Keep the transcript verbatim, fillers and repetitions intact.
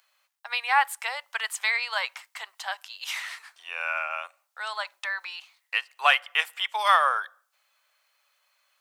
I mean, yeah, it's good, but it's very, like, Kentucky. Yeah. Real, like, derby. It, like, if people are